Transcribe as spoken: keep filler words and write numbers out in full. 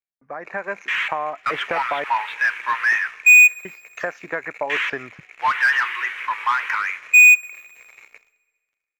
weiteres Paar echter Beine kräftiger gebaut sind.